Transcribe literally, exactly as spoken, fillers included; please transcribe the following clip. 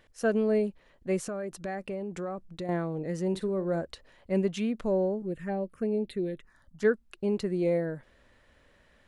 Suddenly, they saw its back end drop down as into a rut, and the gee-pole, with Hal clinging to it, jerk into the air.